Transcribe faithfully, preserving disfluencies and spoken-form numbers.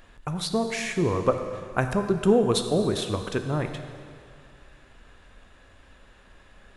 I was not sure, but I thought the door was always locked at night.